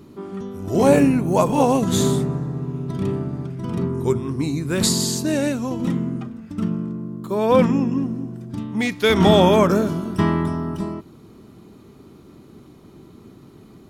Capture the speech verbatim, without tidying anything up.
Vuelvo a vos con mi deseo, con mi temor.